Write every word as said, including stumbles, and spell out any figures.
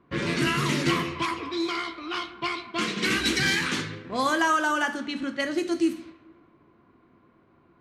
Hola, hola, hola, tutti fruteros y tutti